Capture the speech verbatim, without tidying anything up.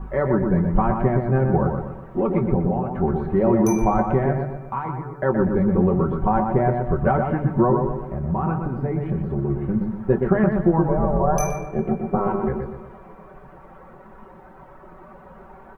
Everything Podcast Network. Looking to launch or scale your podcast? I Hear Everything delivers podcast production, growth, and monetization solutions that transform your life into profit.